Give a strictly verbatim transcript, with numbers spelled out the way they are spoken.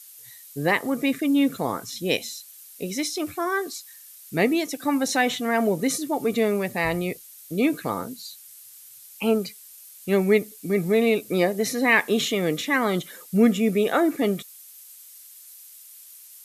That would be for new clients, yes. Existing clients, maybe it's a conversation around, well, this is what we're doing with our new new clients. And, you know, we'd, we'd really, you know, this is our issue and challenge. Would you be open